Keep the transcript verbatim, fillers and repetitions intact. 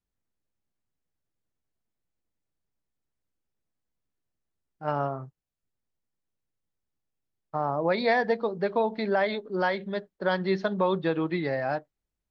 हाँ हाँ, वही है। देखो देखो कि लाइफ लाइफ में ट्रांजिशन बहुत जरूरी है यार।